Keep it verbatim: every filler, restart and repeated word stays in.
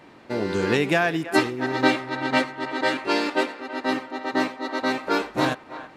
De l'égalité.